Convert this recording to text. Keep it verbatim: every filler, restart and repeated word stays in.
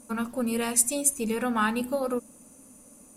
Con alcuni resti in stile romanico russo.